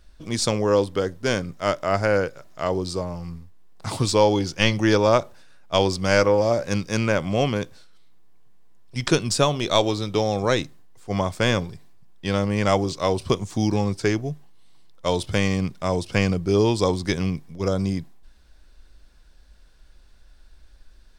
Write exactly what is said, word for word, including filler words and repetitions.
me somewhere else back then. I, I had I was um I was always angry a lot. I was mad a lot, and in that moment, you couldn't tell me I wasn't doing right for my family. You know what I mean? I was I was putting food on the table. I was paying I was paying the bills. I was getting what I need.